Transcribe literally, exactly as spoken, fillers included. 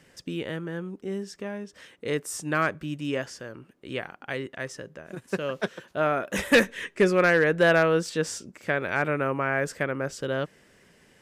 B M M is, guys. It's not B D S M. Yeah, I, I said that. So, uh, because when I read that, I was just kind of, I don't know, my eyes kind of messed it up.